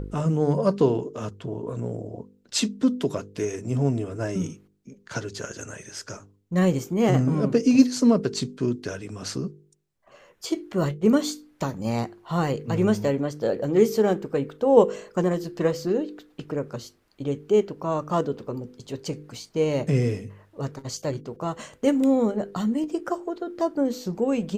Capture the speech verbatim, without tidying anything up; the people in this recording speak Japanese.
あの、あと、あと、あの、チップとかって日本にはなうん。いカルチャーじゃないですか。ないですうね。ん、やっぱうん。りイギリスもやっぱチップってあります？チップありましたね。はい。うありました、あん、りました。あのレストランとか行くと、必ずプラスいくいくらかし入れてとか、カードとかも一応チェックしてええ、渡したりとか。でも、アメリカほど多分すごい